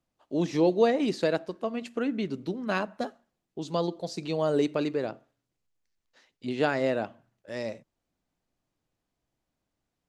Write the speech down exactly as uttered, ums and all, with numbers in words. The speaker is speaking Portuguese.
O jogo é isso, era totalmente proibido. Do nada, os malucos conseguiam uma lei pra liberar. E já era. É.